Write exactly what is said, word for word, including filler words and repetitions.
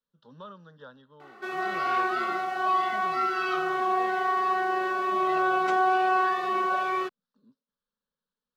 돈만 없는 게 아니고